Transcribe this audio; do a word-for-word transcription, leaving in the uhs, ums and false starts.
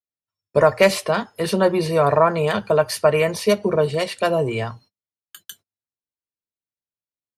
Però aquesta és una visió errònia que l'experiència corregeix cada dia.